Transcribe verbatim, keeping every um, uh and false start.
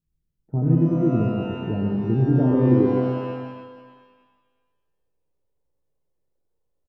Tahmin edebiliyorum yani. Yani benim bir davranışım.